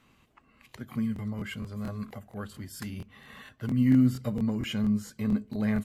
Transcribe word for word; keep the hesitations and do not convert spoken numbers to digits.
the Queen of Emotions. And then, of course, we see the Muse of Emotions in Land